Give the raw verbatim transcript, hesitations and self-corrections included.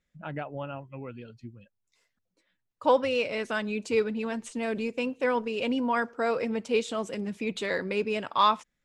I got one. I don't know where the other two went. Colby is on YouTube and he wants to know, do you think there will be any more pro invitationals in the future? Maybe an off